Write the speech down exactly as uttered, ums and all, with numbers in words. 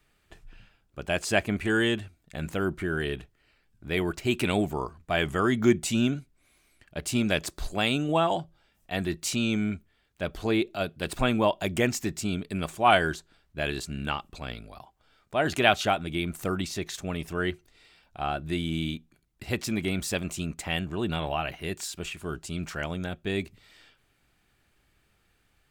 But that second period and third period, they were taken over by a very good team, a team that's playing well, and a team that play uh, that's playing well against a team in the Flyers that is not playing well. Flyers get outshot in the game thirty-six twenty-three. Uh, the hits in the game seventeen ten. Really not a lot of hits, especially for a team trailing that big.